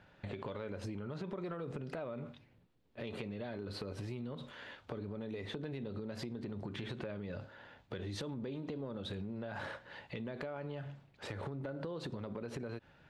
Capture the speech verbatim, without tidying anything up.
que correr el asesino. No sé por qué no lo enfrentaban en general los asesinos, porque ponele, yo te entiendo que un asesino tiene un cuchillo, te da miedo, pero si son veinte monos en una en una cabaña, se juntan todos y cuando aparece el asesino